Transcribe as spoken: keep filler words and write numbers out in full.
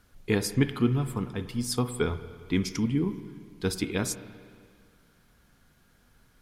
Er ist Mitgründer von I D Software, dem Studio, das die ersten